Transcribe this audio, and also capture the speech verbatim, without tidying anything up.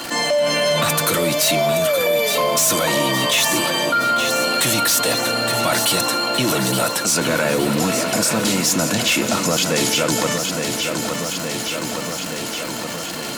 Откройте мир своей мечты. Квикстеп. Паркет и ламинат. Загорая у моря, расслабляясь на даче, охлаждает жару, подлождает жару, подлождает жару, подлождает жару, подлождает жару.